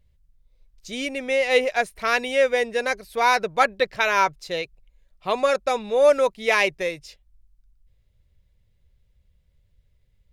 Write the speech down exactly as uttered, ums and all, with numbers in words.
चीनमे एहि स्थानीय व्यंजनक स्वाद बड्ड खराब छैक, हमर तँ मोन ओकियाइत अछि।